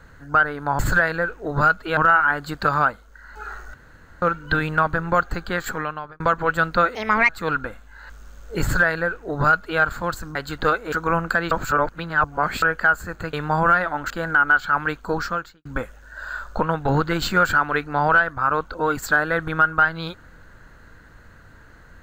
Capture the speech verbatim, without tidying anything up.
একবার এই ইসরায়েলের উভাত ইয়ারা আয়োজিত হয়। দুই নভেম্বর থেকে ষোলো নভেম্বর পর্যন্ত এই মহড়া চলবে। ইসরায়েলের উভাত এয়ারফোর্স আয়োজিত অংশগ্রহণকারী বছরের কাছে থেকে এই মহড়ায় অংশে নানা সামরিক কৌশল শিখবে। কোনো বহুদেশীয় সামরিক মহড়ায় ভারত ও ইসরায়েলের বিমান বাহিনী